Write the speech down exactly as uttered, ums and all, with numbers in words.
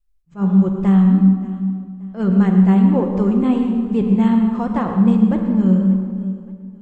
Vòng một tám. Ở màn tái ngộ tối nay, Việt Nam khó tạo nên bất ngờ.